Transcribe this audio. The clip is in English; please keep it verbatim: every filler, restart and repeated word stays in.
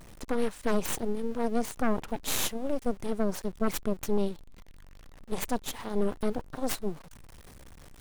by a face and then by this thought which surely the devils have whispered to me, Mister Turner and Oswald.